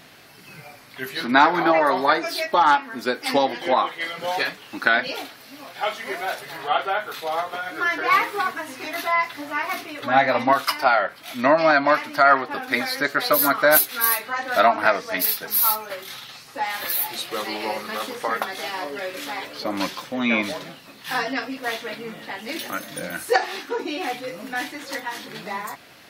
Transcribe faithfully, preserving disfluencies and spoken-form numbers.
So now we know our light spot is at twelve o'clock. Okay. Okay. How'd you get back? Did you ride back or fly back? My dad brought my scooter back because I had to be at work. Now I got to mark the tire. Normally I mark the tire with a paint stick or something like that. I don't have a paint stick. Just rub a little on the rubber part. So I'm going to clean. Uh, no, he graduated in Chattanooga. Right there. So he had to, my sister had to be back.